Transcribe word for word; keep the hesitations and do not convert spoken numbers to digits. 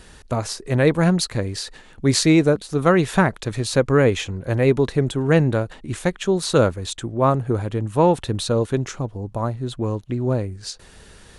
Thus, in Abraham's case, we see that the very fact of his separation enabled him to render effectual service to one who had involved himself in trouble by his worldly ways.